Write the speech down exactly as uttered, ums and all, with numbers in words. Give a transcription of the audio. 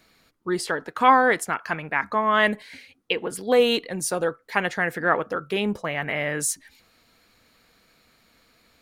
restart the car. It's not coming back on. It was late. And so they're kind of trying to figure out what their game plan is.